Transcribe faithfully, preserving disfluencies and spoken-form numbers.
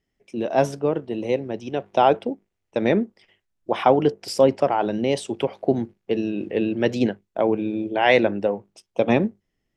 لأسجارد اللي هي المدينة بتاعته. تمام. وحاولت تسيطر على الناس وتحكم ال- المدينة أو العالم دوت. تمام.